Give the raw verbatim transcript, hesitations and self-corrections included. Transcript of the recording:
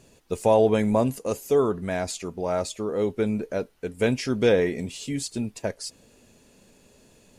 The following month, a third Master Blaster opened at Adventure Bay in Houston, Texas.